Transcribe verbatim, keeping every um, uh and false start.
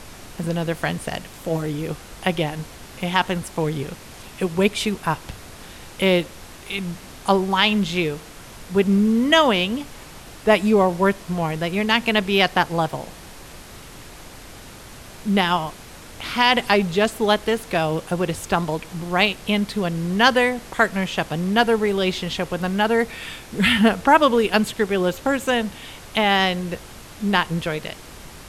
as another friend said, for you. Again, it happens for you. It wakes you up. It, it aligns you with knowing that you are worth more, that you're not going to be at that level. Now, had I just let this go, I would have stumbled right into another partnership, another relationship with another probably unscrupulous person and not enjoyed it.